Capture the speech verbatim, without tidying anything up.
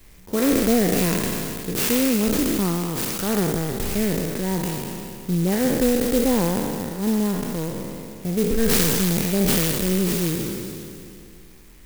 これで She was called Never goes without one novel. Every person has venture to leave.